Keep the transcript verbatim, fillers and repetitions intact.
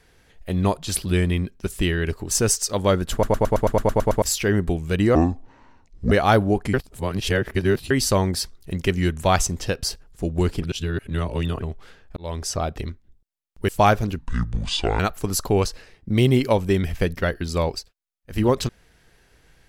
and not just learning the theoretical. Consists of over twelve streamable video where I walk you through share three songs and give you advice and tips for working alongside them. With five hundred people sign up for this course, many of them have had great results. If you want to